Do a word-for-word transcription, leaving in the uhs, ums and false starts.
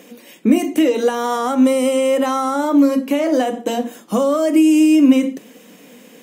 मिथिला में राम खेलत होरी मिथ